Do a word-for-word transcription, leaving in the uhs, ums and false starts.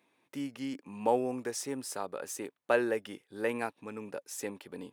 ꯇꯤꯒꯤ ꯃꯑꯣꯡꯗ ꯁꯦꯝ ꯁꯥꯕ ꯑꯁꯤ ꯄꯜꯂꯒꯤ ꯂꯩꯉꯥꯛ ꯃꯅꯨꯡꯗ ꯁꯦꯝꯈꯤꯕꯅꯤ꯫